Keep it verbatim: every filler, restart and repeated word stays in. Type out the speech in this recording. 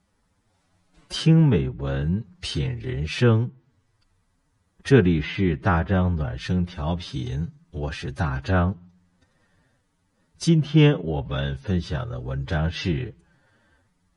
听美文，品人生。这里是大张暖声调频，我是大张。今天我们分享的文章是